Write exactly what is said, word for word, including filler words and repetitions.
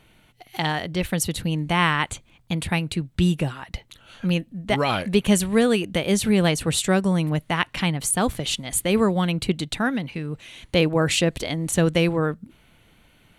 a difference between that and trying to be God. I mean, that, right. because really the Israelites were struggling with that kind of selfishness. They were wanting to determine who they worshiped, and so they were